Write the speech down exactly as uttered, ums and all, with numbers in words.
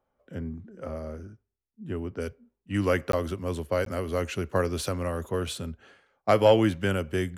and uh, you know, with that you like dogs that muzzle fight, and that was actually part of the seminar course. And I've always been a big